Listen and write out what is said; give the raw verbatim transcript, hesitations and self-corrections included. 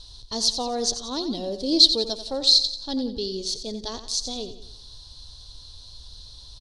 As far as I know, these were the first honeybees in that state.